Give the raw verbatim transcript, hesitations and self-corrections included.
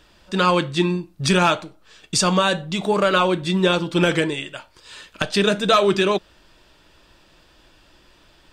na wajjin jiraatu isa maaddii korra na wajjin nyaatutu naganeedha achirratti daawwite